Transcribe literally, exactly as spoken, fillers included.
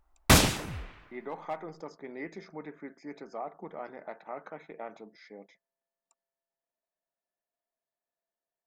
Jedoch hat uns das genetisch modifizierte Saatgut eine ertragreiche Ernte beschert.